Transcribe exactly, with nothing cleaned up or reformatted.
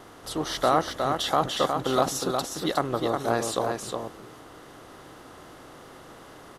so stark, so stark mit Schadstoffen belastet, belastet wie andere Reissorten.